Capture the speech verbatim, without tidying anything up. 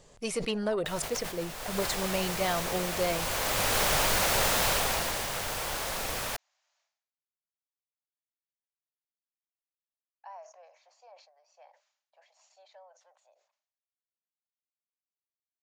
These had been lowered hospitably and were to remain down all day.